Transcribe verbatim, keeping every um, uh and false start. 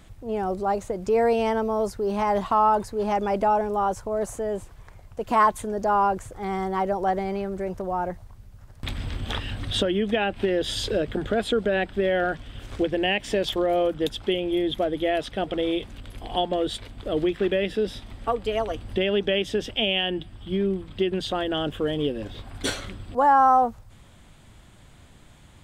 you know, like I said, dairy animals. We had hogs. We had my daughter-in-law's horses, the cats and the dogs, and I don't let any of them drink the water. So you've got this uh, compressor back there with an access road that's being used by the gas company almost a weekly basis? Oh, daily. Daily basis, and you didn't sign on for any of this? Well,